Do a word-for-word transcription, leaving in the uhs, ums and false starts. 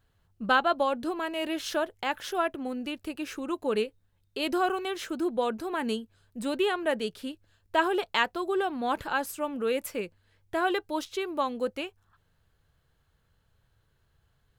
বাবা বর্ধমানেরেশ্বর একশো আট মন্দির থেকে শুরু করে এ ধরনের শুধু বর্ধমানেই যদি আমরা দেখি তাহলে এতগুলো মঠ আশ্রম রয়েছে তাহলে পশ্চিমবঙ্গতে